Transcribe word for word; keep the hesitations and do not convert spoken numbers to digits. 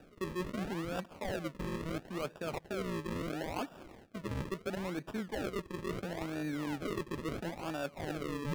positions in that call between to assess holdings and loss. You can put them on the two call position on an inverted position on a call